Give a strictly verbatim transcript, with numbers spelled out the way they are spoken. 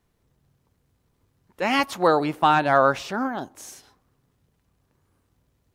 That's where we find our assurance.